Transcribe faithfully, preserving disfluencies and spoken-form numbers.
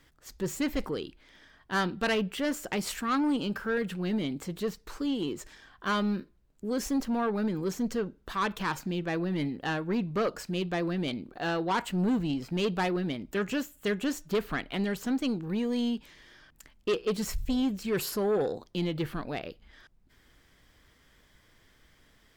specifically. Um, but I just, I strongly encourage women to just please um, listen to more women, listen to podcasts made by women, uh, read books made by women, uh, watch movies made by women. They're just, they're just different. And there's something really, it, it just feeds your soul in a different way.